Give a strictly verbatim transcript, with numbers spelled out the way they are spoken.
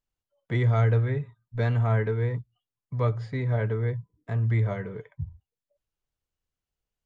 P. Hardaway, Ben Hardaway, Bugsy Hardaway, and B. Hardaway.